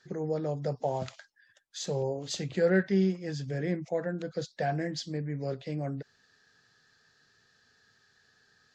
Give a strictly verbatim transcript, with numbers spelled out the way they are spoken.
approval of the park. So security is very important because tenants may be working on